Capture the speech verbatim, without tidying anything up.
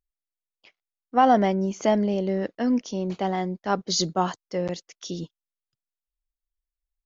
Valamennyi szemlélő önkéntelen tapsba tört ki.